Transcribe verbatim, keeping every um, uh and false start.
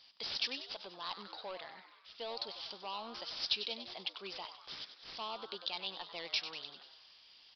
The streets of the Latin Quarter, filled with throngs of students and grisettes, saw the beginning of their dream.